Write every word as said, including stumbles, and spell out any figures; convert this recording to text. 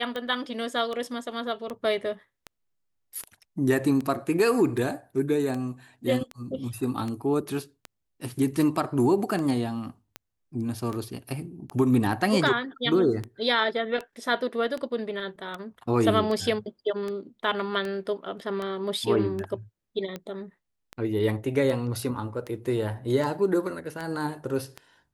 Yang tentang dinosaurus masa-masa purba itu. Jatim Park tiga udah, udah yang yang Dan museum angkut terus eh Jatim Park dua bukannya yang dinosaurus ya? Eh kebun binatang ya Bukan, Jatim Park yang dua ya? ya Jabek satu dua itu kebun binatang Oh sama iya. museum-museum tanaman tuh sama Oh museum iya. kebun binatang. Oh iya, yang tiga yang museum angkut itu ya. Iya, aku udah pernah ke sana. Terus